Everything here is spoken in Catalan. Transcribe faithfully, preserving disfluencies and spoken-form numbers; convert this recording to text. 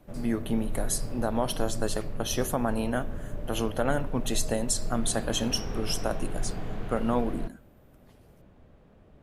bioquímiques de mostres d'ejaculació femenina resultaren consistents amb secrecions prostàtiques, però no orina.